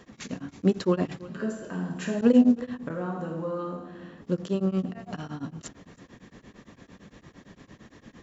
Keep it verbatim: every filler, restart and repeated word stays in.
Yeah, me too leh. Because uh, traveling around the world, looking uh,